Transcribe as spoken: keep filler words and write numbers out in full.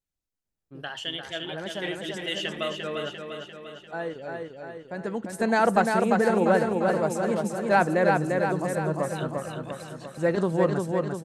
ده عشان يخليك تشتري بلاي ستيشن بقى والجو ده. ايوه ايوه ايوه فانت ممكن تستنى اربع سنين بلا مبالغه، اربع سنين عشان تلعب اللعبه اللعبه دول اصلا اربع سنين زي جاد اوف وور.